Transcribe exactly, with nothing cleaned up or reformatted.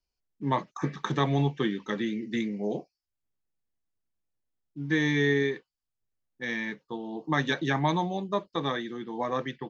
まあ、果物というかリン、リンゴで、えっと、まあ、や山のもんだったらいろいろわらびと